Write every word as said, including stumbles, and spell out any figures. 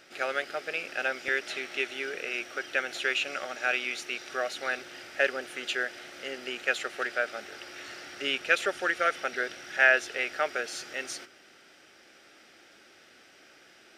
Kellerman Company, and I'm here to give you a quick demonstration on how to use the crosswind headwind feature in the Kestrel forty-five hundred. The Kestrel forty-five hundred has a compass in